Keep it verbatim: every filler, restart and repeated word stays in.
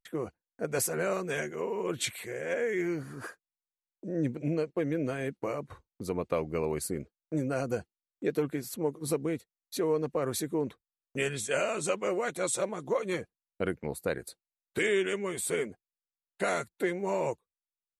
да соленый огурчик, эх, не напоминай, пап», — замотал головой сын. «Не надо, я только смог забыть всего на пару секунд». «Нельзя забывать о самогоне», — рыкнул старец. «Ты или мой сын? Как ты мог?»